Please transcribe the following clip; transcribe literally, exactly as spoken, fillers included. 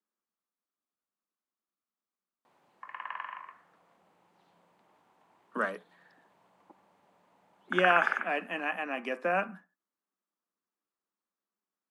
Right. Yeah, I, and I and I get that.